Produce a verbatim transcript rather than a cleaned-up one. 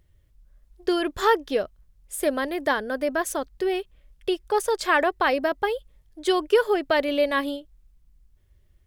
ଦୁର୍ଭାଗ୍ୟ, ସେମାନେ ଦାନ ଦେବା ସତ୍ତ୍ୱେ ଟିକସ ଛାଡ଼ ପାଇବା ପାଇଁ ଯୋଗ୍ୟ ହୋଇପାରିଲେ ନାହିଁ।